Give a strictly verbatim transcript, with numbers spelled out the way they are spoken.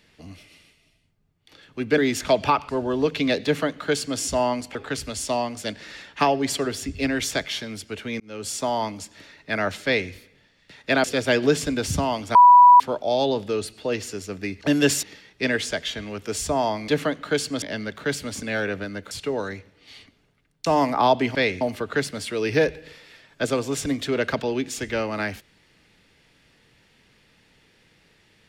We've been in a series called Pop, where we're looking at different Christmas songs, Christmas songs, and how we sort of see intersections between those songs and our faith. And as I listen to songs, I'm for all of those places of the in this intersection with the song, different Christmas and the Christmas narrative and the story. The song "I'll Be Home for Christmas" really hit as I was listening to it a couple of weeks ago, and I